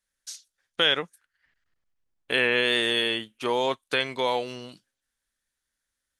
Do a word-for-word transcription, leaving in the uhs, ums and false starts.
Pero eh, yo tengo aún